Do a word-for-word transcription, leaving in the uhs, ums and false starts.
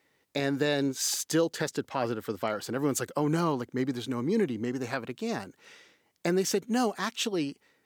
and then still tested positive for the virus. And everyone's like, oh no, like maybe there's no immunity. Maybe they have it again. And they said, no, actually,